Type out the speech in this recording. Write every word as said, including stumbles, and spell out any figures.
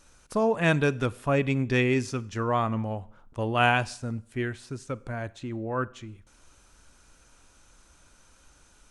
So ended the fighting days of Geronimo, the last and fiercest Apache war chief.